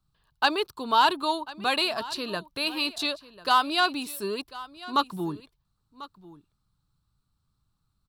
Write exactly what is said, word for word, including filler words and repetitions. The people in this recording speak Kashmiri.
امیت کمار گوٚو بڑے اچھے لگتے ہیں چہِ کامیٲبی سۭتۍ مقبوٗل۔